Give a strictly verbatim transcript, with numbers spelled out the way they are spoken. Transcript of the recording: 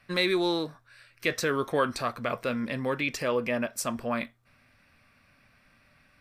maybe we'll get to record and talk about them in more detail again at some point.